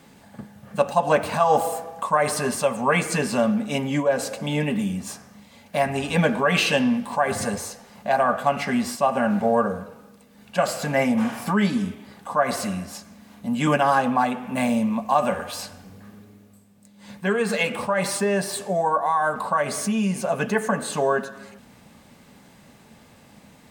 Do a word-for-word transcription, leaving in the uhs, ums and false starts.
the public health crisis of racism in U S communities, and the immigration crisis at our country's southern border, just to name three crises, and you and I might name others. There is a crisis, or are crises of a different sort,